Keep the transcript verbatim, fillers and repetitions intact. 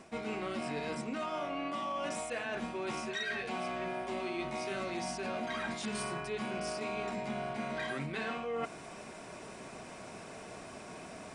There's no more sad voices before you tell yourself it's just a different scene. Remember